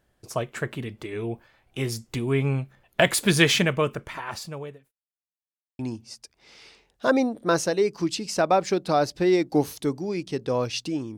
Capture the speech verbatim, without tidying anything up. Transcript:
it's like tricky to do is doing exposition about the past in a way that نیست. همین مسئله کوچیک سبب شد تا از پی گفتگویی که داشتیم